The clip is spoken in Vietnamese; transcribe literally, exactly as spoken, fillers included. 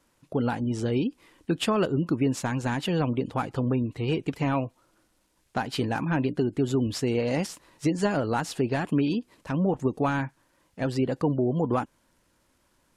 cuộn lại như giấy, được cho là ứng cử viên sáng giá cho dòng điện thoại thông minh thế hệ tiếp theo. Tại triển lãm hàng điện tử tiêu dùng xê e ét diễn ra ở Las Vegas, Mỹ tháng một vừa qua, lờ giê đã công bố một đoạn